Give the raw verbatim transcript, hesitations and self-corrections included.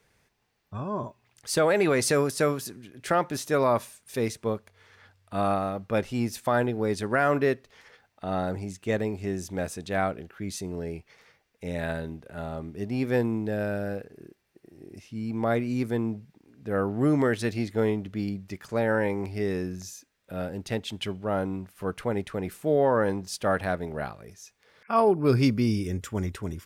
Oh. So anyway, so so Trump is still off Facebook, uh, but he's finding ways around it. Um, he's getting his message out increasingly, and um, it even uh, he might even there are rumors that he's going to be declaring his uh, intention to run for twenty twenty-four and start having rallies. How old will he be in twenty twenty-four?